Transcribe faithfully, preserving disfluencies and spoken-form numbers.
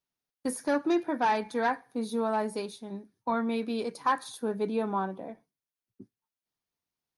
The scope may provide direct visualization or may be attached to a video monitor.